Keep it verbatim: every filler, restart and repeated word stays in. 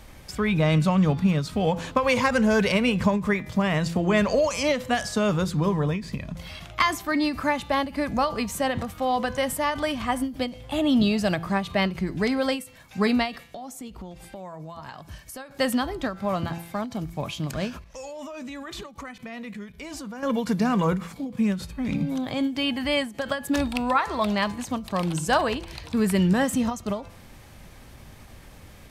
three games on your P S four, but we haven't heard any concrete plans for when or if that service will release here. As for a new Crash Bandicoot, well, we've said it before, but there sadly hasn't been any news on a Crash Bandicoot re-release, remake, or sequel for a while. So there's nothing to report on that front, unfortunately. Although the original Crash Bandicoot is available to download for P S three. Mm, indeed it is, but let's move right along now to this one from Zoe, who is in Mercy Hospital.